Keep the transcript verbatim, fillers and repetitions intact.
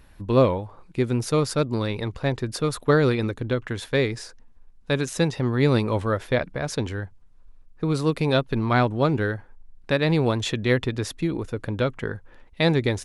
blow, given so suddenly and planted so squarely in the conductor's face that it sent him reeling over a fat passenger, who was looking up in mild wonder that anyone should dare to dispute with a conductor and against